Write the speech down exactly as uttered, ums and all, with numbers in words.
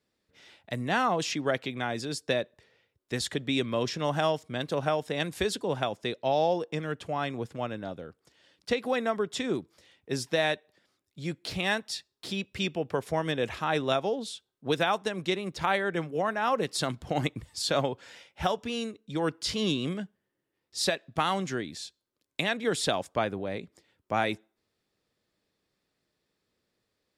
And now she recognizes that this could be emotional health, mental health, and physical health. They all intertwine with one another. Takeaway number two is that you can't keep people performing at high levels without them getting tired and worn out at some point. So helping your team set boundaries, and yourself, by the way, by